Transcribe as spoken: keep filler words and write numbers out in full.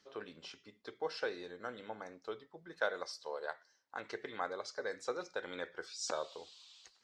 L'autore-l'incipit può scegliere in ogni momento di pubblicare la storia, anche prima della scadenza del termine prefissato.